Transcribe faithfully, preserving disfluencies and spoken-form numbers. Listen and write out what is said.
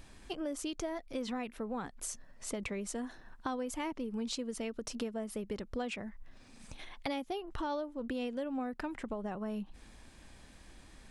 "Lisita is right for once," said Teresa, always happy when she was able to give us a bit of pleasure. "And I think Paula will be a little more comfortable that way."